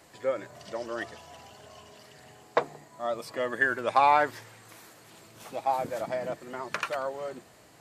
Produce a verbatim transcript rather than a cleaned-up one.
He's done it. Don't drink it. All right, let's go over here to the hive. The hive that I had up in the mountains of Sourwood.